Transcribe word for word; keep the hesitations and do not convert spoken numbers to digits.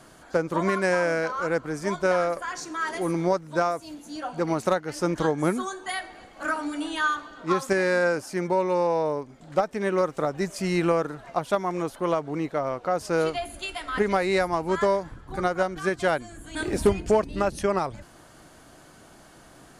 Pentru mine reprezintă un mod de a demonstra că sunt român. Este simbolul datinilor, tradițiilor. Așa m-am născut la bunica acasă. Prima ei am avut-o când aveam zece ani. Este un port național.